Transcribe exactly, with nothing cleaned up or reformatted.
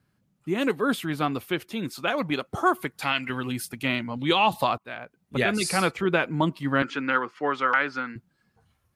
the anniversary is on the fifteenth, so that would be the perfect time to release the game. We all thought that. But yes. then they kind of threw that monkey wrench in there with Forza Horizon